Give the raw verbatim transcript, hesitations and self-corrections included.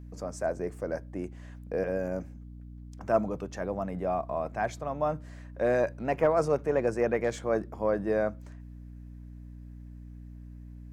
nyolcvan százalék feletti ö, támogatottsága van így a, a társadalomban. Ö, nekem az volt tényleg az érdekes, hogy, hogy